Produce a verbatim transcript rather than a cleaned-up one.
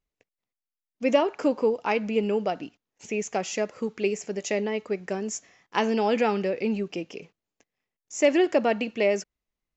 Without Coco, I'd be a nobody, says Kashyap, who plays for the Chennai Quick Guns as an all rounder in U K K. Several Kabaddi players